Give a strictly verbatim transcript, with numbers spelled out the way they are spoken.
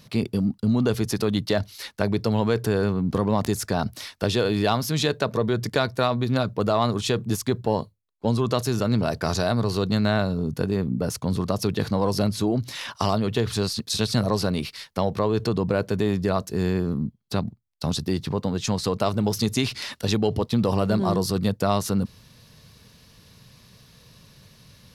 imunodeficitu dítě, tak by to mohlo být problematické. Takže já myslím, že ta probiotika, která by měla podávat určitě vždycky po konzultaci s daným lékařem, rozhodně ne tedy bez konzultace u těch novorozenců a hlavně u těch předčasně narozených. Tam opravdu je to dobré tedy dělat i třeba samozřejmě ty děti potom většinou jsou tam v nemocnicích, takže budou pod tím dohledem hmm. a rozhodně ta se ne